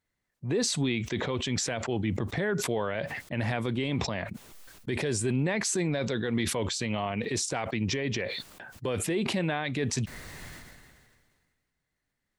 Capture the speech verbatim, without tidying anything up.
This week, the coaching staff will be prepared for it and have a game plan, because the next thing that they're going to be focusing on is stopping J J. But if they cannot get to